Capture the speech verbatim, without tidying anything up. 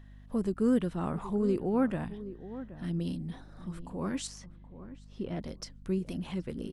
For the good of our holy order, I mean, of course, he added, breathing heavily.